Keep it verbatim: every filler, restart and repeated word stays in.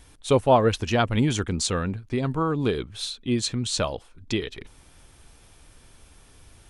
So far as the Japanese are concerned, the Emperor lives, is himself deity.